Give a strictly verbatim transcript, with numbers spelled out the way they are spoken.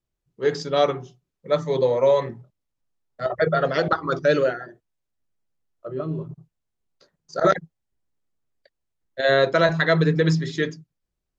واكس لارج ولف ودوران. انا بحب انا بحب احمد حلو يعني. طب يلا اسالك. آه، ثلاث حاجات بتتلبس في الشتاء.